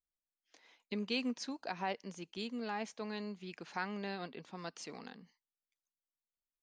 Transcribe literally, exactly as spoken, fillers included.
Im Gegenzug erhalten sie Gegenleistungen wie Gefangene und Informationen.